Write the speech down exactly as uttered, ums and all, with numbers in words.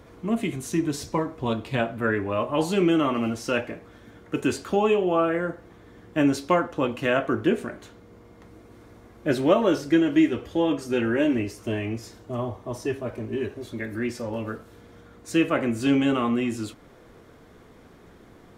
I don't know if you can see this spark plug cap very well. I'll zoom in on them in a second. But this coil wire and the spark plug cap are different. As well as going to be the plugs that are in these things. Oh, I'll see if I can, ew, this one got grease all over it. See if I can zoom in on these as